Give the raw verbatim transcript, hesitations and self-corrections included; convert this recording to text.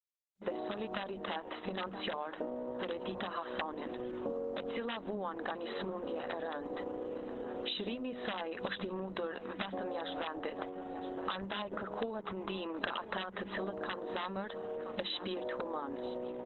de solidaritet financiar për Edita Hasanin, e cila vuan nga një smundje e rëndë. Shërimi i saj është i mundur vetëm jashtë vendit, andaj kërkohet ndihmë nga ata të cilët kanë zemër e shpirt human.